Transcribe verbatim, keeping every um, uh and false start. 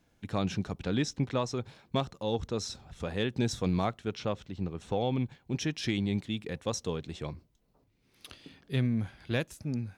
amerikanischen Kapitalistenklasse macht auch das Verhältnis von marktwirtschaftlichen Reformen und Tschetschenienkrieg etwas deutlicher. Im letzten